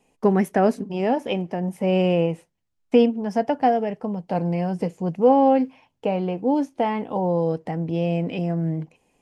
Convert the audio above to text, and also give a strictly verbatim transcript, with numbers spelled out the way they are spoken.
como Estados Unidos. Entonces, sí, nos ha tocado ver como torneos de fútbol que a él le gustan o también em,